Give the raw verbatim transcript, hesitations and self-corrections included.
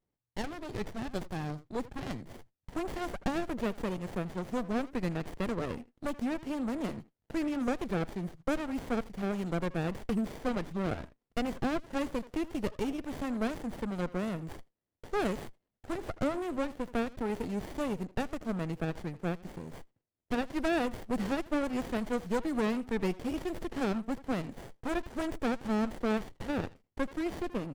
Elevate your travel style with Prince. Prince has all the jet-setting essentials you'll want for your next getaway, like European linen, premium luggage options, buttery soft Italian leather bags, and so much more. And it's all priced at fifty to eighty percent less than similar brands. Plus, Prince only works with factories that use safe and ethical manufacturing practices. Pack your bags with high-quality essentials you'll be wearing for vacations to come with Prince. Go to prince dot com slash pack for free shipping